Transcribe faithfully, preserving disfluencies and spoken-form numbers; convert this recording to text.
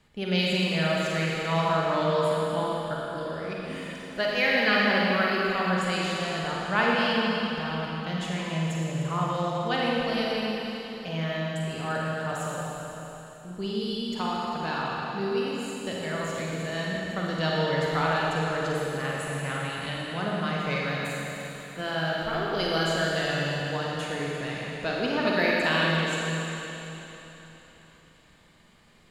The amazing Meryl Streep in all her roles and all of her glory. But Aaron and I had a great conversation about writing, about venturing into a novel, wedding planning, and the art of hustle. We talked about movies that Meryl Streep is in, from The Devil Wears Prada to Bridges in Madison County, and one of my favorites, the probably lesser known One True Thing. But we have a great time just